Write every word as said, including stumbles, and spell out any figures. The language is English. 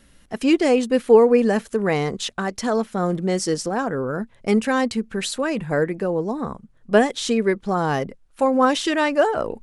A few days before we left the ranch, I telephoned Missus Louderer and tried to persuade her to go along. But she replied, "For why should I go?